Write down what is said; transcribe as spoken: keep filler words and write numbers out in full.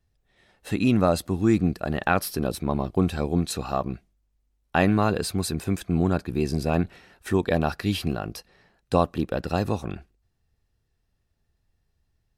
Für ihn war es beruhigend, eine Ärztin als Mama rundherum zu haben. Einmal, es muss im fünften Monat gewesen sein, flog er nach Griechenland. Dort blieb er drei Wochen.